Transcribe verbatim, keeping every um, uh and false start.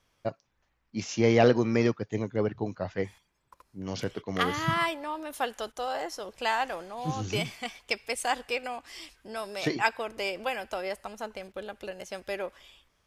y si hay algo en medio que tenga que ver con café. No sé tú cómo ves. Ay, no, me faltó todo eso, claro, no, tie- qué pesar que no, no me Sí, acordé, bueno, todavía estamos a tiempo en la planeación, pero